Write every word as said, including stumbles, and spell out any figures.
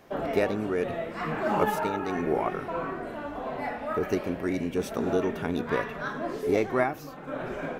getting rid of standing water so that they can breathe in just a little tiny bit. The egg grafts